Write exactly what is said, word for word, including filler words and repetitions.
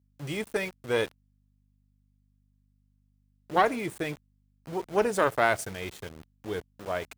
do you think that, why do you think, what is our fascination with, like,